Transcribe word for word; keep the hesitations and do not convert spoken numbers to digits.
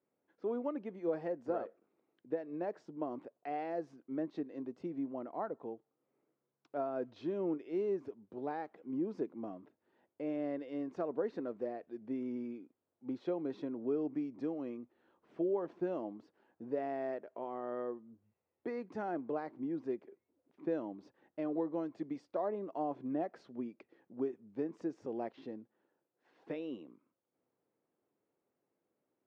So we want to give you a heads right. up that next month, as mentioned in the T V One article, uh, June is Black Music Month. And in celebration of that, the Show Mission will be doing four films that are big-time Black music films. And we're going to be starting off next week with Vince's selection, Fame.